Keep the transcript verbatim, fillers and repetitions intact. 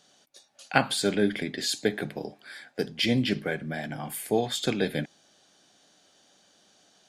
Absolutely despicable that gingerbread men are forced to live in